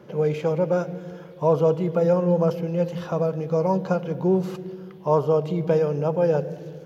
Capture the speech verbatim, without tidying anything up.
و اشاره به آزادی بیان و مسئولیت خبرنگاران کرد. گفت آزادی بیان نباید